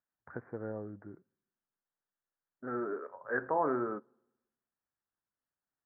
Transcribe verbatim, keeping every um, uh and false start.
préféré à eux deux? Euh, étant le